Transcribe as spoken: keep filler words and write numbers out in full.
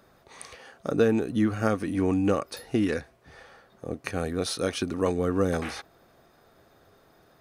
And then you have your nut here. Okay, that's actually the wrong way round.